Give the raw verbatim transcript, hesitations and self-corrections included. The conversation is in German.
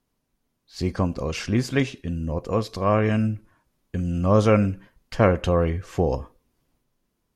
Sie kommt ausschließlich in Nordaustralien im Northern Territory vor.